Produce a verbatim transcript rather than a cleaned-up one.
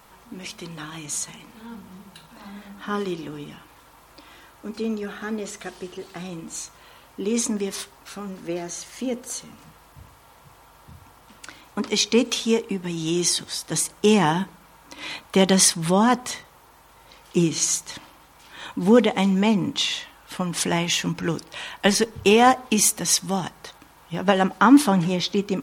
möchte nahe sein. Halleluja. Und in Johannes Kapitel eins lesen wir von Vers vierzehn. Und es steht hier über Jesus, dass er, der das Wort ist, wurde ein Mensch von Fleisch und Blut. Also er ist das Wort. Ja, weil am Anfang hier steht, im